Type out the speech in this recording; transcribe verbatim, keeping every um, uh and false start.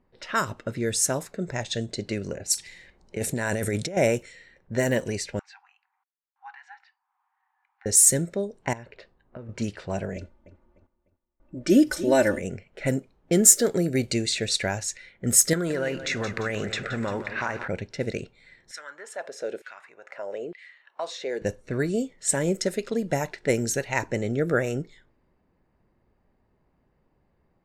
top of your self-compassion to-do list. If not every day, then at least once a week. What is it? The simple act of decluttering. Decluttering can instantly reduce your stress and stimulate your brain to promote high productivity. So on this episode of Coffee with Colleen, I'll share the three scientifically backed things that happen in your brain